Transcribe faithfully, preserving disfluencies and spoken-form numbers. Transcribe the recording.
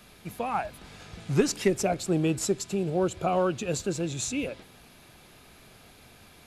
five. This kit's actually made sixteen horsepower just as, as you see it.